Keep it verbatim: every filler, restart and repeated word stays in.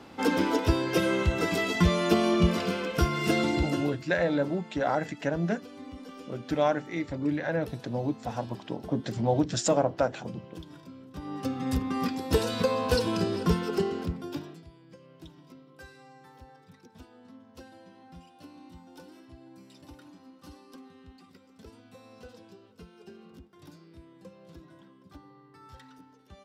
وتلاقي ان ابوك عارف الكلام ده. قلت له عارف ايه؟ فبيقول لي انا كنت موجود في حرب اكتوبر، كنت في موجود في الثغره بتاعت حرب اكتوبر.